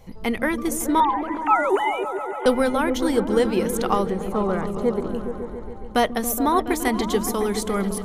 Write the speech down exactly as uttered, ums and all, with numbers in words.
and Earth is small, so we're largely oblivious to all this solar activity. But a small percentage of solar storms